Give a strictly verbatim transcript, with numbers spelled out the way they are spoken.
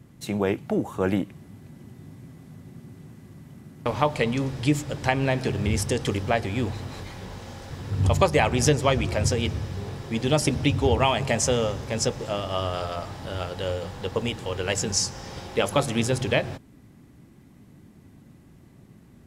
行为不合理。 How can you give a timeline to the minister to reply to you? Of course, there are reasons why we cancel it. We do not simply go around and cancel cancel uh, uh, uh, the the permit or the license. There are of course the reasons to that.